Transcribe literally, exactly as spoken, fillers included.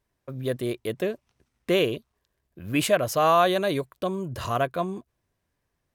ज्ञातव्यते यत् ते विषरसायनयुक्तं धारकम्